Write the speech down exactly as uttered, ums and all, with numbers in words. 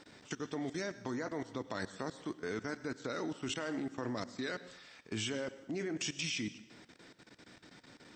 Czego to mówię? Bo jadąc do Państwa w R D C usłyszałem informację, że nie wiem czy dzisiaj